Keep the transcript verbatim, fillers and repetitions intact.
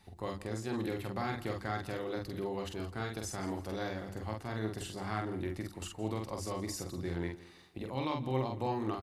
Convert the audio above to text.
kezdjem. Ugye, hogyha bárki a kártyáról le tudja olvasni a kártyaszámot, a lejárati határidőt és az a három titkos kódot, azzal vissza tud élni. Ugye alapból a banknak